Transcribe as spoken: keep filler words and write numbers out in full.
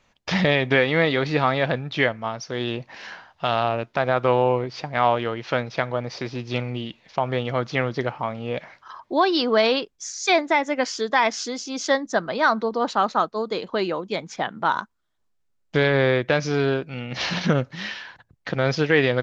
对对，因为游戏行业很卷嘛，所以呃，大家都想要有一份相关的实习经历，方便以后进入这个行业。我以为现在这个时代，实习生怎么样，多多少少都得会有点钱吧？对，但是嗯，可能是瑞典的